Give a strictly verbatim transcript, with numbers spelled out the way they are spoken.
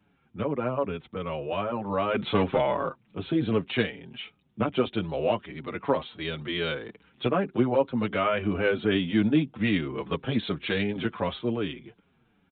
No doubt it's been a wild ride so far, a season of change, not just in Milwaukee, but across the N B A. Tonight, we welcome a guy who has a unique view of the pace of change across the league.